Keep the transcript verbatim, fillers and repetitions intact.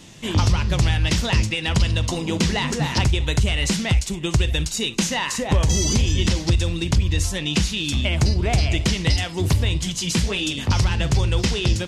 I rock around the clock, then I run up on your block. I give a cat a smack to the rhythm tick-tock. But who he? You know it only be the Sunny Chi. And who that? The Kinder Arrow thing, Geechee Suede. I ride up on the wave.